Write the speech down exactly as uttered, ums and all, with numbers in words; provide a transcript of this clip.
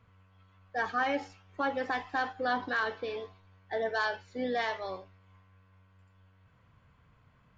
The highest point is atop Bluff Mountain at above sea level.